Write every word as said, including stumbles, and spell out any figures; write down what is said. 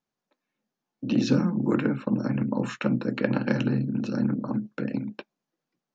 Dieser wurde von einem Aufstand der Generäle in seinem Amt beengt.